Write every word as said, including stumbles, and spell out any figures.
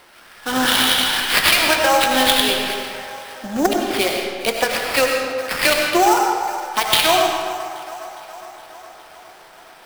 Чем вы должны жить? Мурти – это все, все то, о чем